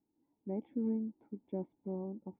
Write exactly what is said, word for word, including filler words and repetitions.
Majoring to just brown of